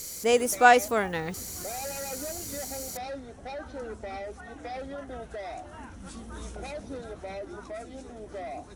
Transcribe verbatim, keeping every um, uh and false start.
They despise foreigners.